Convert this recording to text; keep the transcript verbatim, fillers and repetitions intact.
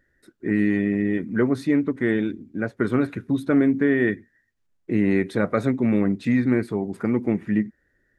Eh, luego siento que el- las personas que justamente eh, se la pasan como en chismes o buscando conflictos,